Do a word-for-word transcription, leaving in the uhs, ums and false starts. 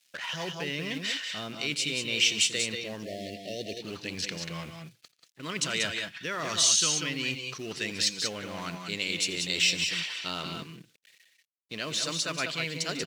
helping um, A T A Nation stay informed on all the cool things going on. And let me tell you, there are so many cool things going on in A T A Nation. Um, you know, some stuff I can't even tell you